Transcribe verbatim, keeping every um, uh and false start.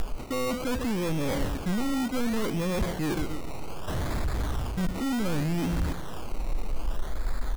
直後の避難所の様子。いつもに